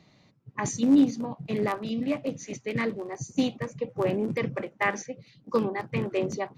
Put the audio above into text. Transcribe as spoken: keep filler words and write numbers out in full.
Asimismo, en la Biblia existen algunas citas que pueden interpretarse con una tendencia